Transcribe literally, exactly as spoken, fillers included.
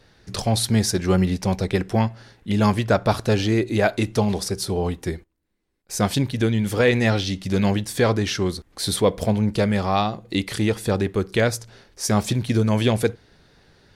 Il transmet cette joie militante à quel point il invite à partager et à étendre cette sororité. C'est un film qui donne une vraie énergie, qui donne envie de faire des choses. Que ce soit prendre une caméra, écrire, faire des podcasts, c'est un film qui donne envie en fait